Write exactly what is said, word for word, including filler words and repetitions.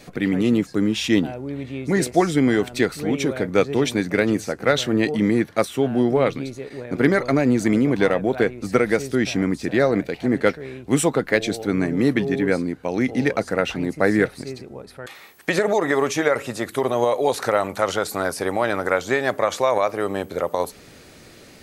применении в помещении. Мы используем ее в тех случаях, когда точность границ окрашивания имеет особую важность. Например, она незаменима для работы с дорогостоящими материалами, такими как высококачественная мебель, деревянные полы или окрашенные поверхности. В Петербурге вручили архитектурного «Оскара». Торжественная церемония награждения прошла в атриуме Петропавловска.